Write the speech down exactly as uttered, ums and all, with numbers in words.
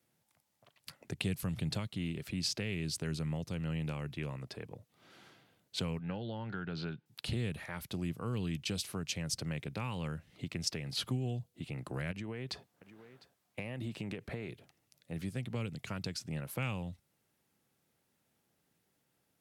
the kid from Kentucky, if he stays, there's a multi-million dollar deal on the table. So no longer does a kid have to leave early just for a chance to make a dollar. He can stay in school, he can graduate, and he can get paid. And if you think about it in the context of the N F L,